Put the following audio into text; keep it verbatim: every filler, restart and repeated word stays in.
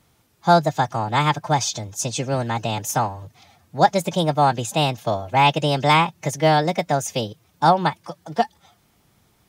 Hold the fuck on, I have a question, since you ruined my damn song. What does the King of R and B stand for? Raggedy and black? Cause girl, look at those feet. Oh my... Girl.